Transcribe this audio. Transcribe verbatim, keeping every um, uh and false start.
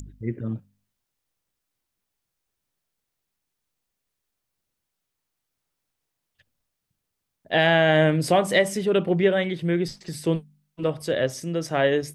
steht dann. Ähm, sonst esse ich oder probiere eigentlich möglichst gesund auch zu essen. Das heißt,